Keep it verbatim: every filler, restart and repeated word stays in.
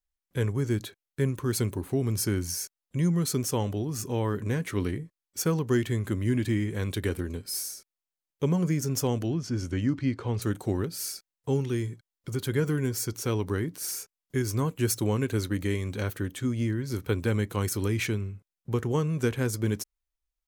and with it, in-person performances, numerous ensembles are naturally celebrating community and togetherness. Among these ensembles is the U P Concert Chorus, only the togetherness it celebrates is not just one it has regained after two years of pandemic isolation, but one that has been its